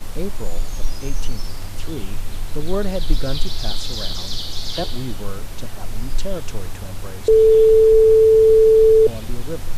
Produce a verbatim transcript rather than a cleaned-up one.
April of eighteen fifty-three, the word had begun to pass around that we were to have new territory to embrace, Columbia River.